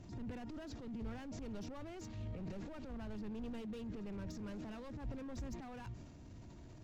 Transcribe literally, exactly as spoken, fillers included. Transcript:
Las temperaturas continuarán siendo suaves, entre cuatro grados de mínima y veinte de máxima. En Zaragoza tenemos a esta hora